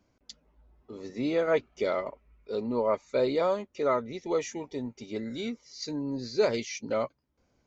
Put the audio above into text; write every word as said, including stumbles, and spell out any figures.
Bdiɣ akka, rnu ɣef waya kkreɣ-d di twacult n tgellidt s nezzeh i ccna.